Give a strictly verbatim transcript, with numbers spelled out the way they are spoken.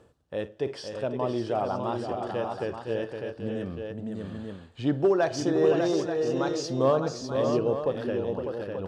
est extrêmement légère. La masse est très, très, très, très, très minime. minime. J'ai beau l'accélérer au maximum, elle n'ira pas très loin.